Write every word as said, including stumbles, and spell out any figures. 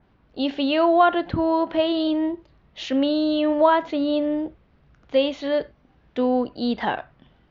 If you want to paint me what's in this, do it.